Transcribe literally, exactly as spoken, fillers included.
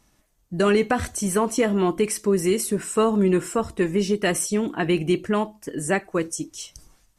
Dans les parties entièrement exposées se forme une forte végétation avec des plantes aquatiques.